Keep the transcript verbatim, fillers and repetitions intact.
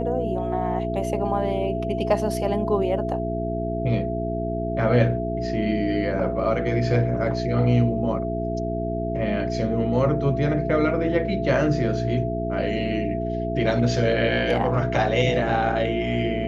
y una especie como de crítica social encubierta. Mm. A ver, si ahora que dices acción y humor, eh, acción y humor, tú tienes que hablar de Jackie Chan, sí o sí, ahí tirándose yeah. por una escalera y